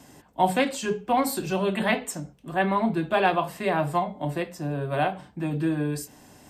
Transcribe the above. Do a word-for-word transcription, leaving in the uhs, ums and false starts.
En fait, je pense, je regrette vraiment de ne pas l'avoir fait avant, en fait, euh, voilà, de... de